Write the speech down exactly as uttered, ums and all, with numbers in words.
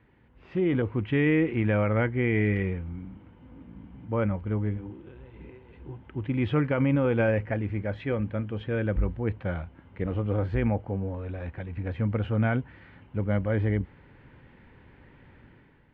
Sí, lo escuché y la verdad que, bueno, creo que eh, u- utilizó el camino de la descalificación, tanto sea de la propuesta que nosotros hacemos como de la descalificación personal, lo que me parece que